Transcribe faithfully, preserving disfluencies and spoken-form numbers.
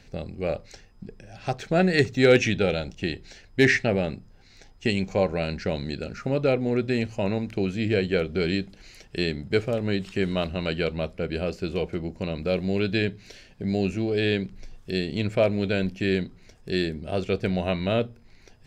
و حتما احتیاجی دارند که بشنوند که این کار را انجام میدن. شما در مورد این خانم توضیحی اگر دارید بفرمایید که من هم اگر مطلبی هست اضافه بکنم. در مورد موضوع این فرمودند که حضرت محمد